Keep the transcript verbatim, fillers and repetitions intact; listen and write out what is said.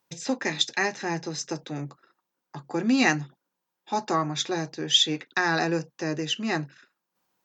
egy szokást átváltoztatunk, akkor milyen hatalmas lehetőség áll előtted, és milyen